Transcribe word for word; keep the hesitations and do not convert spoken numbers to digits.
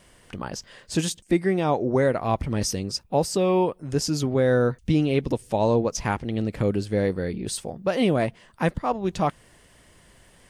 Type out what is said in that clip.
optimize. So just figuring out where to optimize things. Also, this is where being able to follow what's happening in the code is very, very useful. But anyway, I've probably talked